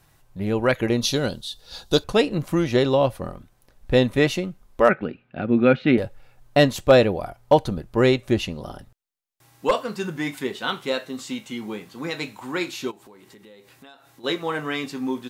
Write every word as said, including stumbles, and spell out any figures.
Neil Record Insurance, the Clayton Frugier Law Firm, Penn Fishing, Berkeley, Abu Garcia, and Spiderwire, Ultimate Braid Fishing Line. Welcome to The Big Fish. I'm Captain C T Williams. We have a great show for you today. Now, late morning rains have moved us